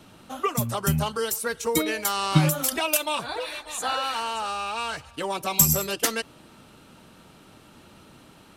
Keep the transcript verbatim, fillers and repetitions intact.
Run out a breath and break straight through the night. Girl, them a sigh. You want a man to make you make